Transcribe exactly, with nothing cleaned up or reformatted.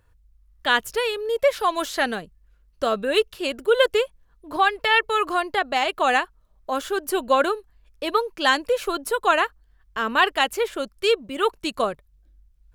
কাজটা এমনিতে সমস্যা নয়, তবে ওই ক্ষেতগুলোতে ঘন্টার পর ঘন্টা ব্যয় করা, অসহ্য গরম এবং ক্লান্তি সহ্য করা আমার কাছে সত্যিই বিরক্তিকর।